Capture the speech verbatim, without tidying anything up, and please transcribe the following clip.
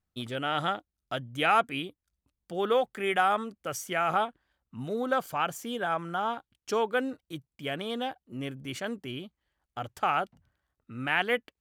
जनाः अद्यापि पोलोक्रीडां तस्याः मूलफ़ार्सीनाम्ना चोगन् इत्यनेन निर्दिशन्ति, अर्थात् म्यालेट्।